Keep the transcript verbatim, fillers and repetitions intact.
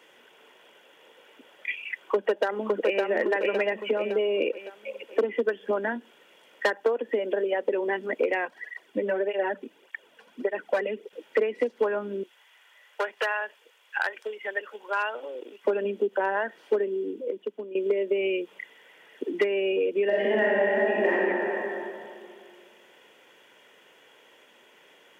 Constatamos, Constatamos eh, la aglomeración de trece personas, catorce en realidad, pero una era menor de edad, de las cuales trece fueron puestas a disposición del juzgado y fueron imputadas por el hecho punible de, de violación.